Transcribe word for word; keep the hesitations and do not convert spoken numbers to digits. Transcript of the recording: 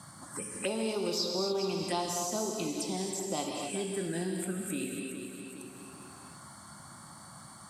The area was swirling in dust so intense that it hid the moon from view.